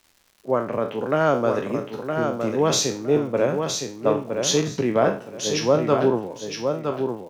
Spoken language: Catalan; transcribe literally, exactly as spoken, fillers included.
Quan retornà a Madrid, continuà sent membre del Consell Privat de Joan de Borbó.